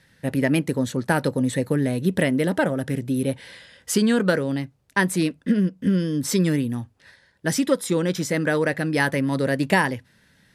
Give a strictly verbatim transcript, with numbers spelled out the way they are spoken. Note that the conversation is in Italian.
Rapidamente consultato con i suoi colleghi, prende la parola per dire: «Signor Barone, anzi, signorino, la situazione ci sembra ora cambiata in modo radicale.